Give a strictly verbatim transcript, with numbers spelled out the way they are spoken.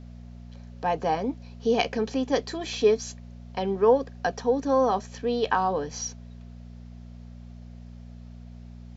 By then he had completed two shifts and rowed a total of three hours